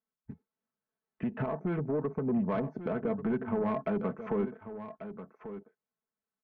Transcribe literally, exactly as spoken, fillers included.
Die Tafel wurde von dem Weinsberger Bildhauer Albert Volk